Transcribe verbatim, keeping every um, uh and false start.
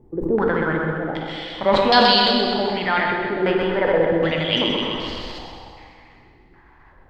கொடுத்து உதவி வருகின்றனர். ரஷ்யா மீண்டும் உக்ரைன் மீதான தீவிரப்படுத்தியுள்ள நிலையில்